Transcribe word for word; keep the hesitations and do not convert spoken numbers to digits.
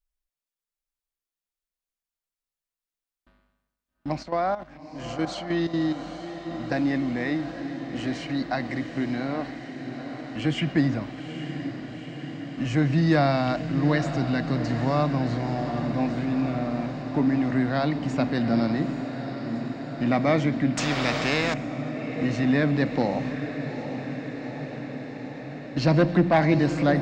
Bonsoir, je suis Daniel Ouley, je suis agripreneur, je suis paysan. Je vis à l'ouest de la Côte d'Ivoire dans, un, dans une commune rurale qui s'appelle Danané. Et là-bas, je cultive la terre et j'élève des porcs. J'avais préparé des slides